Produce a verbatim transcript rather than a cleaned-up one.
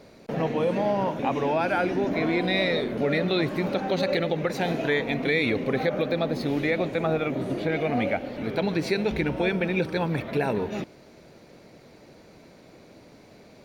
No podemos aprobar algo que viene poniendo distintas cosas que no conversan entre, entre ellos. Por ejemplo, temas de seguridad con temas de reconstrucción económica. Lo que estamos diciendo es que no pueden venir los temas mezclados.